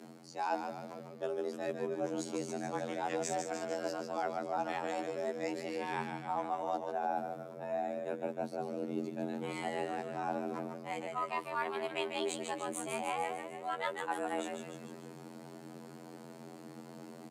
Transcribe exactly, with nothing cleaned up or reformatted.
Siapa dari saya pun manusia semakin ada sesuatu yang berbeda. Allah Taala interpretação jurídica, né? É, de qualquer forma, independente do que acontecer, é lamentável, né, gente?